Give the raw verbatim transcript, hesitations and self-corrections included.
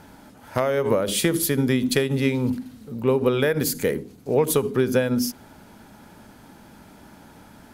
However, shifts in the changing global landscape also presents